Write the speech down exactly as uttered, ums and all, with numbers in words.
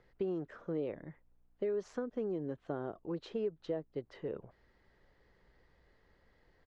being clear. There was something in the thought which he objected to.